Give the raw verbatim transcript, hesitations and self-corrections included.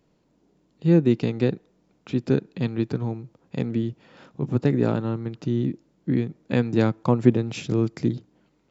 here they can get treated and return home and we will protect their anonymity and their confidentiality